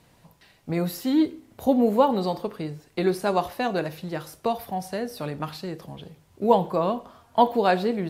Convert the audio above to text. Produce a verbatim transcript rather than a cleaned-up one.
Mais aussi promouvoir nos entreprises et le savoir-faire de la filière sport française sur les marchés étrangers. Ou encore, encourager